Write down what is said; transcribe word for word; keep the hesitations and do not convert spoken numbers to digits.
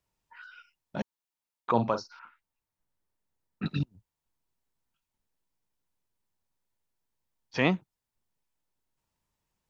Ay, compas. ¿Sí?